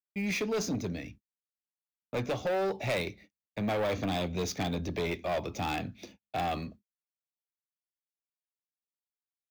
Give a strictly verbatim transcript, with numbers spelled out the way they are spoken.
you should listen to me. Like the whole, hey, and my wife and I have this kind of debate all the time. Um,